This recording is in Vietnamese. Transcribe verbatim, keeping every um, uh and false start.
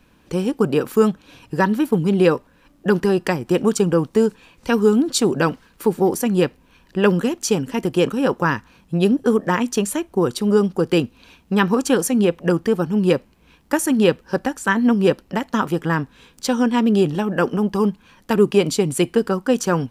thế của địa phương gắn với vùng nguyên liệu, đồng thời cải thiện môi trường đầu tư theo hướng chủ động phục vụ doanh nghiệp, lồng ghép triển khai thực hiện có hiệu quả những ưu đãi chính sách của Trung ương, của tỉnh nhằm hỗ trợ doanh nghiệp đầu tư vào nông nghiệp. Các doanh nghiệp, hợp tác xã nông nghiệp đã tạo việc làm cho hơn hai mươi nghìn lao động nông thôn, tạo điều kiện chuyển dịch cơ cấu cây trồng,